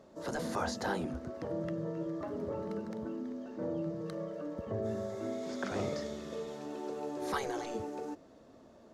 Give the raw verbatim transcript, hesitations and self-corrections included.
for the first time. It's great. Finally.